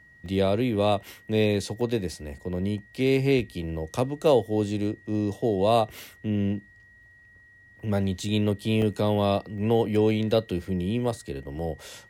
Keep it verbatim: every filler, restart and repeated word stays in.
あるいは、えー、そこでですねこの日経平均の株価を報じる方は、うんまあ、日銀の金融緩和の要因だというふうに言いますけれども、